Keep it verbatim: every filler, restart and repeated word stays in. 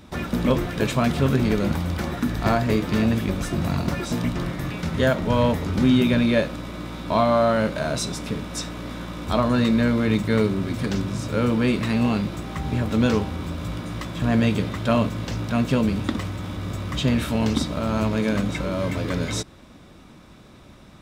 Nope, they're trying to kill the healer. I hate being the healer sometimes. Yeah, well, we are gonna get our asses kicked. I don't really know where to go because, oh wait, hang on. We have the middle. Can I make it? Don't. Don't kill me. Change forms. Oh my goodness. Oh my goodness.